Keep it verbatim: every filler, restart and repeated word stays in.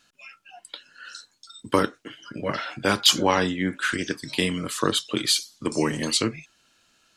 "But that's why you created the game in the first place," the boy answered.